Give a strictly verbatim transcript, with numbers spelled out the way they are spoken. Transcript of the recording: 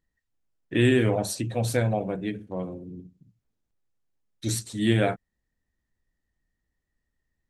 Et en ce qui concerne, on va dire, euh, tout ce qui est